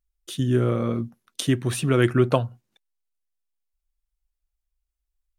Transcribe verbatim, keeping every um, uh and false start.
qui, heu, qui est possible avec le temps.